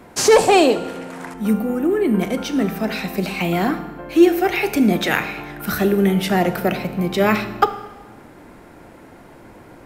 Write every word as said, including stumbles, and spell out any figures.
شحيم. يقولون إن أجمل فرحة في الحياة هي فرحة النجاح، فخلونا نشارك فرحة نجاح